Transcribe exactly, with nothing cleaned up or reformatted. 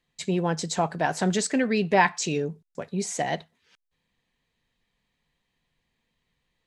to me you want to talk about. So I'm just going to read back to you what you said.